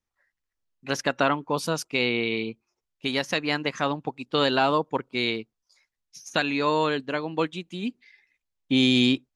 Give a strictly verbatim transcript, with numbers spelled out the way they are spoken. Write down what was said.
rescataron cosas que, que ya se habían dejado un poquito de lado porque salió el Dragon Ball G T y